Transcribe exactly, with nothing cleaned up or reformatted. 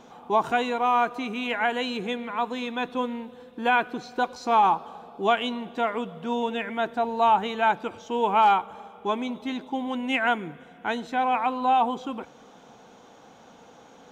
وخيراته عليهم عظيمة لا تستقصى، وإن تعدوا نعمة الله لا تحصوها. ومن تلكم النعم أن شرع الله سبحانه